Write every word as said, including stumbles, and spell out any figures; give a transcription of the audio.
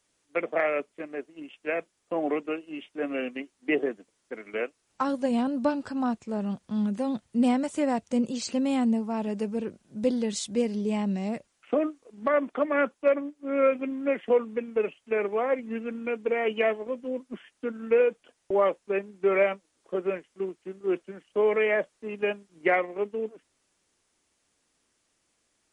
bir saat işler, sonra da işlemelerini beredipdirler. Agdayan bankomatlaryň näme sebäpden işlemeýänligi barada bir bildiriş berilýärmi? Şol bankomatlaryň özünde şol bildirişler var. Yüzünde bir ýazgy dur üstünlük wagtyn gören közünçlük üçin ötün soraýasdylan ýazgy dur